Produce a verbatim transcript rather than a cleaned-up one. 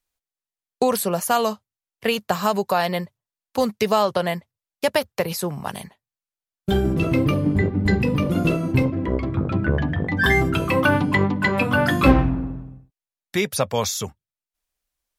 Ursula Salo, Riitta Havukainen, Puntti Valtonen ja Petteri Summanen. Pipsapossu.